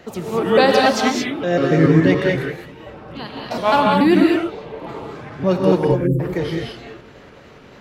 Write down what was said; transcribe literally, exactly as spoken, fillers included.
Buiten wat zijn? Uh, denk ik. Ja. Waarom huren? Wat